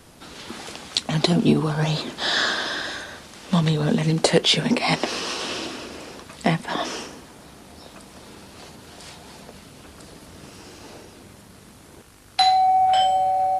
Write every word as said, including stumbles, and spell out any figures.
And don't you worry. Mummy won't let him touch you again. Ever.